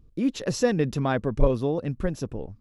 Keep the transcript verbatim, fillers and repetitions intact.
Each assented to my proposal in principle.